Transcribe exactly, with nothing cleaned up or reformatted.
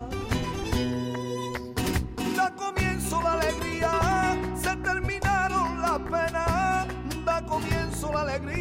Da comienzo la alegría, se terminaron las penas, da comienzo la alegría.